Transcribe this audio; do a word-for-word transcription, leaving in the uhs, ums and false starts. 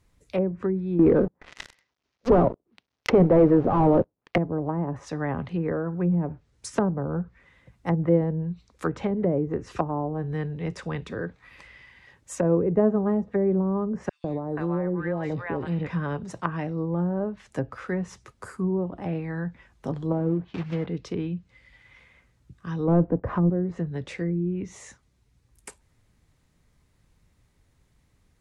every year. Well, ten days is all it ever lasts around here. We have summer, and then for ten days it's fall, and then it's winter. So it doesn't last very long, so I so really, I really relish it when it comes. I love the crisp, cool air, the low humidity. I love the colors in the trees.